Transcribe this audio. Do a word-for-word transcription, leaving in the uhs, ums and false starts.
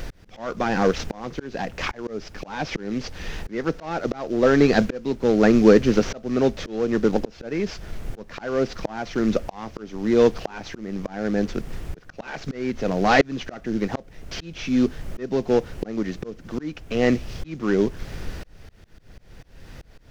part by our sponsors at Kairos Classrooms. Have you ever thought about learning a biblical language as a supplemental tool in your biblical studies? Well, Kairos Classrooms offers real classroom environments with, with classmates and a live instructor who can help teach you biblical languages, both Greek and Hebrew.